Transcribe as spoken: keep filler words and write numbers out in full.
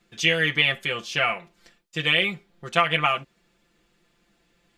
The Jerry Banfield Show. Today, we're talking about